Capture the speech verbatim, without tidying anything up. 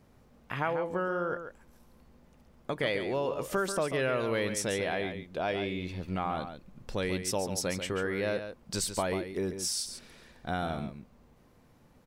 However, okay, okay well, well, first, first I'll get I'll out of the way and say I, I, I have not played Salt and Sanctuary yet, despite its, um,